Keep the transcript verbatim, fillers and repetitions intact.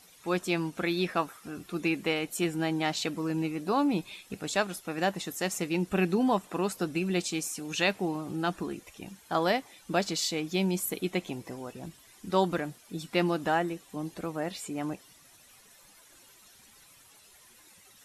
Потім приїхав туди, де ці знання ще були невідомі, і почав розповідати, що це все він придумав, просто дивлячись у ЖЕКу на плитки. Але, бачиш, є місце і таким теоріям. Добре, йдемо далі контроверсіями.